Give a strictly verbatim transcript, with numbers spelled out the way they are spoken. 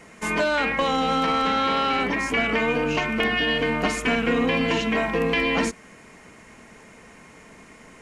Стопа, осторожно, осторожно.